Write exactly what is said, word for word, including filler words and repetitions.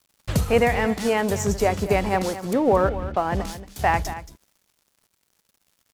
Hey there, M P N. This is Jackie Van Ham with your Fun Fact